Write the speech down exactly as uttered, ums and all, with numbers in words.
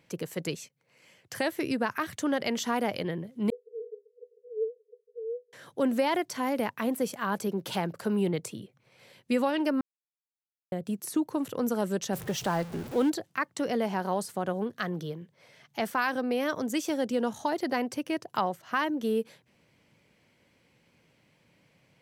für dich. Treffe über achthundert EntscheiderInnen und werde Teil der einzigartigen Camp-Community. Wir wollen gemeinsam die Zukunft unserer Wirtschaft gestalten und aktuelle Herausforderungen angehen. Erfahre mehr und sichere dir noch heute dein Ticket auf H M G